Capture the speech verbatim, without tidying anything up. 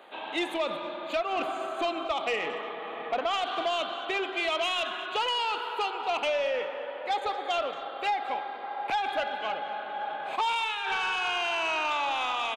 इस वक्त जरूर सुनता है, परमात्मा दिल की आवाज जरूर सुनता है। कैसे पुकारो, देखो कैसे पुकारो।